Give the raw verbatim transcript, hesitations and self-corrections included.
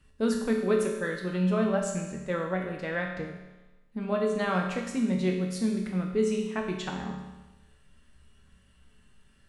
Those quick wits of hers would enjoy lessons if they were rightly directed, and what is now a tricksy midget would soon become a busy, happy child.